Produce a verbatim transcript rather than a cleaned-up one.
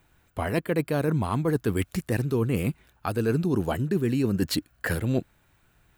பழக்கடைக்காரர் மாம்பழத்த வெட்டி திறந்தோனே அதுல இருந்து ஒரு வண்டு வெளிய வந்துச்சு, கருமம்!